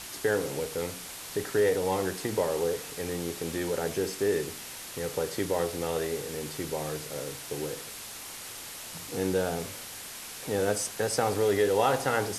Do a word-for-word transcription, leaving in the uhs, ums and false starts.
experiment with them to create a longer two-bar lick, and then you can do what I just did. You know, play two bars of melody and then two bars of the lick. And uh, you know, that's, that sounds really good. A lot of times it's